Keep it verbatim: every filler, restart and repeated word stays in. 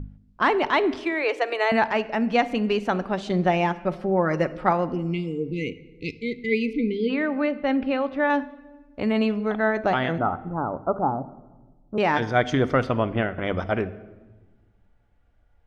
I'm I'm curious. I mean, I, I I'm guessing based on the questions I asked before that probably no. But are you familiar with M K Ultra in any regard? Like, I am not. No. Okay. Yeah. It's actually the first time I'm hearing about it.